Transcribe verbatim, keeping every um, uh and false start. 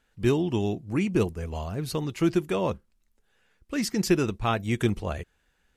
build or rebuild their lives on the truth of God. Please consider the part you can play.